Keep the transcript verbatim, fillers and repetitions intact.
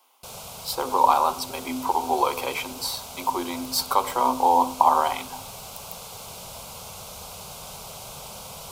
Several islands may be probable locations, including Socotra or Bahrain.